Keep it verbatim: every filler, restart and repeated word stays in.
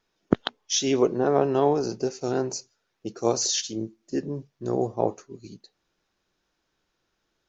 She would never know the difference because she didn't know how to read.